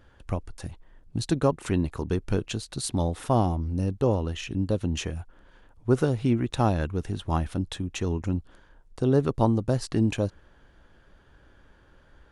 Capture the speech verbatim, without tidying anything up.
property, Mister Godfrey Nickleby purchased a small farm near Dawlish in Devonshire, whither he retired with his wife and two children, to live upon the best interest